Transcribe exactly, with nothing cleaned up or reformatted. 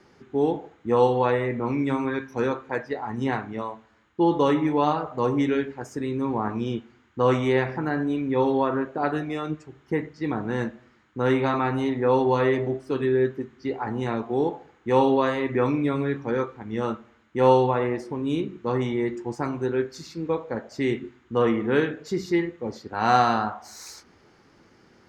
듣고 여호와의 명령을 거역하지 아니하며 또 너희와 너희를 다스리는 왕이 너희의 하나님 여호와를 따르면 좋겠지만은 너희가 만일 여호와의 목소리를 듣지 아니하고 여호와의 명령을 거역하면 여호와의 손이 너희의 조상들을 치신 것 같이 너희를 치실 것이라.